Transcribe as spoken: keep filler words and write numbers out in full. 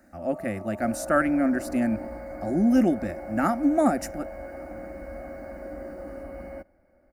Okay, like I'm starting to understand a little bit. Not much, but